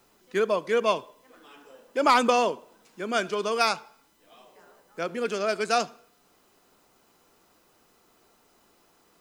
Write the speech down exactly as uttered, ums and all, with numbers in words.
幾多步？幾多步？一萬步。一萬步，有冇人做到㗎？有。有邊個做到嘅？舉手。